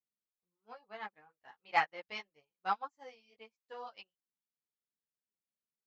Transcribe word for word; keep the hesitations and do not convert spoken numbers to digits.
Muy buena pregunta. Mira, depende. Vamos a dividir esto en